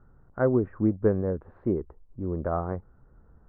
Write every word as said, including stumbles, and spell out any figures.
I wish we'd been there to see it, you and I.